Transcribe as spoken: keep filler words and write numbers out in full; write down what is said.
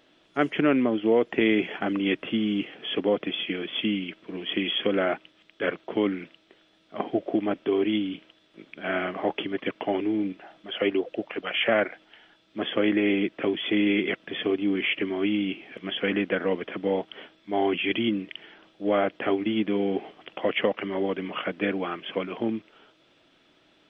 همچنان موضوعات امنیتی، ثبات سیاسی، پروسه صلح در کل، حکومتداری، حاکمیت قانون، مسائل حقوق بشر، مسائل توسعه اقتصادی و اجتماعی، مسائل در رابطه با مهاجرین و تولید و قاچاق مواد مخدر و امثال هم